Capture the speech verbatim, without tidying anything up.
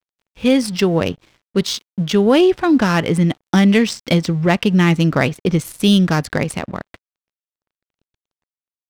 His joy, which joy from God is an under, is recognizing grace. It is seeing God's grace at work.